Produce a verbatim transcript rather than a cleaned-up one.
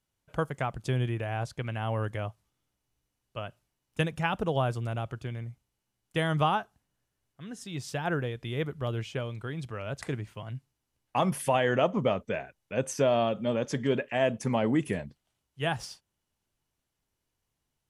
Perfect opportunity to ask him an hour ago, but didn't capitalize on that opportunity. Darren Vaught, I'm going to see you Saturday at the Avett Brothers show in Greensboro. That's going to be fun. I'm fired up about that. That's uh, no, that's a good add to my weekend. Yes.